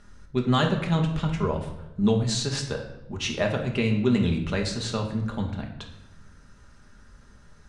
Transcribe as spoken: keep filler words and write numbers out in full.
With neither Count Pateroff nor his sister would she ever again willingly place herself in contact.